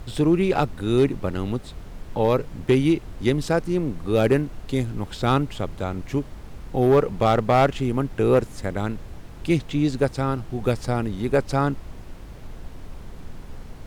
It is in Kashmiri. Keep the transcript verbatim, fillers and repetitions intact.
ضروٗری اکھ گٲڑۍ بنٲومٕژ اور بیٚیہِ ییٚمہِ ساتہٕ یِم گاڑٮ۪ن کینٛہہ نۄقصان سپدان چھُ اور بار بار چھِ یِمن ٹٲر ژھٮ۪نان کینٛہہ چیٖز گژھان ہُہ گژھان یہِ گژھان